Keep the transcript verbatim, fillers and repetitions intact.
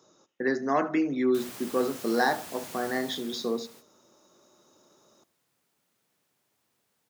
It is not being used because of a lack of financial resources.